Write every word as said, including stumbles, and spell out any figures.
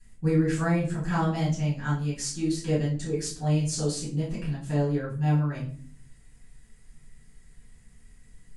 We refrain from commenting on the excuse given to explain so significant a failure of memory.